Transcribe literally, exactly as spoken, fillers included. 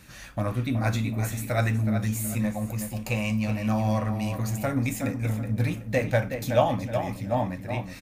Quando tu ti immagini queste strade lunghissime con questi canyon enormi, queste strade lunghissime dritte per chilometri e chilometri,